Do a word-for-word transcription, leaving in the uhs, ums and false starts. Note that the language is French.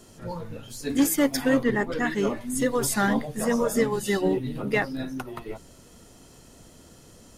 dix-sept rue de la Clarée, zéro cinq, zéro zéro zéro Gap